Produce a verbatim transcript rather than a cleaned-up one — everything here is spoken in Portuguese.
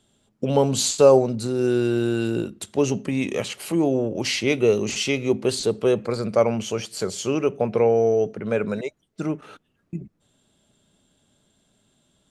uma moção de. Depois o P- acho que foi o, o Chega, o Chega e o P C P apresentaram moções de censura contra o primeiro-ministro.